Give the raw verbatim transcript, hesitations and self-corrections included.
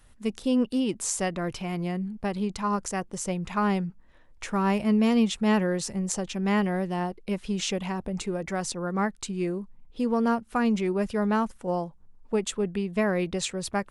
"The king eats," said D'Artagnan, "but he talks at the same time. Try and manage matters in such a manner that, if he should happen to address a remark to you, he will not find you with your mouth full, which would be very disrespectful."